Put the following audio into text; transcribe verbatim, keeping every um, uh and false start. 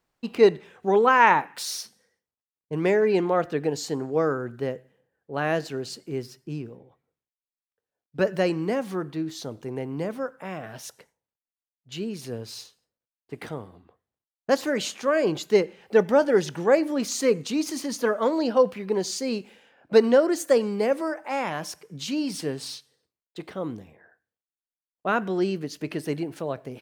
he could relax. And Mary and Martha are going to send word that Lazarus is ill. But they never do something. They never ask Jesus to come. That's very strange that their brother is gravely sick. Jesus is their only hope you're going to see. But notice they never ask Jesus to come there. Well, I believe it's because they didn't feel like they